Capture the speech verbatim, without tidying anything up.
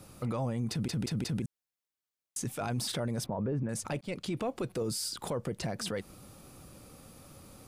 are going to be to be to be to be. If I'm starting a small business, I can't keep up with those corporate texts, right?